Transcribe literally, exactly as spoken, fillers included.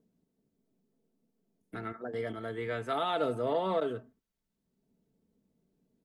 No, no, no la digas, no la digas. ¡Ah, los dos!